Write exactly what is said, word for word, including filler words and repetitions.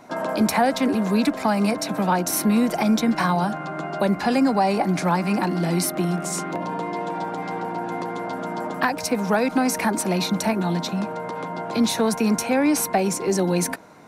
intelligently redeploying it to provide smooth engine power when pulling away and driving at low speeds. Active road noise cancellation technology ensures the interior space is always